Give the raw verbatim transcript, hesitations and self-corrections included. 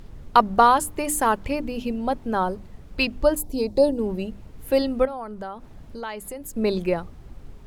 ਅੱਬਾਸ ਤੇ ਸਾਠੇ ਦੀ ਹਿੰਮਤ ਨਾਲ ਪੀਪਲਜ਼ ਥੀਏਟਰ ਨੂੰ ਵੀ ਫ਼ਿਲਮ ਬਣਾਉਣ ਦਾ ਲਾਇਸੈਂਸ ਮਿਲ ਗਿਆ.